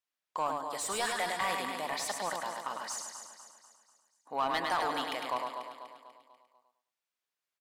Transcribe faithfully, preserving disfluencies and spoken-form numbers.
Kon ja sujahdan äidin perässä portaat alas. Huomenta, unikeko.